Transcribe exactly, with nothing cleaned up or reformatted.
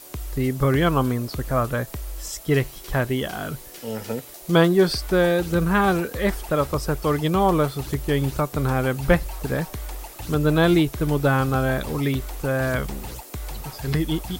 i början av min så kallade skräckkarriär. Mm-hmm. Men just eh, den här, efter att ha sett originaler så tycker jag inte att den här är bättre. Men den är lite modernare och lite, alltså, li, li,